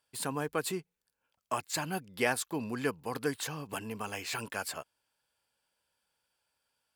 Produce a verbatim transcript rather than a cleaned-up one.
समयपछि अचानक ग्यासको मूल्य बढ्दैछ भन्ने मलाई शङ्का छ।